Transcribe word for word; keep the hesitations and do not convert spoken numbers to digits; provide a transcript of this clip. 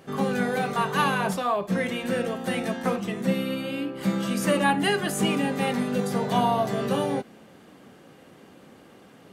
Corner of my eye, I saw a pretty little thing approaching me. She said, I've never seen a man who looks so all alone.